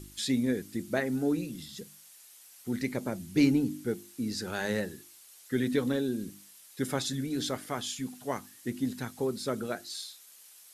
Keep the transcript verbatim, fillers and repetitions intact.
Seigneur te bay Moïse pour te capable bénir peuple Israël. Que l'Éternel te fasse luire sa face sur toi et qu'il t'accorde sa grâce.